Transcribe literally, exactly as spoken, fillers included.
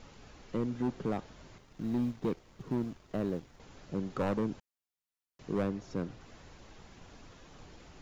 Andrew Clark, Lee Geck-Hoon Ellen, and Gordon Ransom.